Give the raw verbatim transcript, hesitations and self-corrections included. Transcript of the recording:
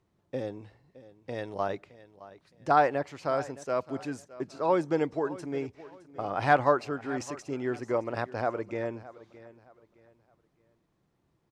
and and like diet and exercise and stuff, which is it's always been important to me. Uh, I had heart surgery sixteen years ago. I'm going to have to have it again.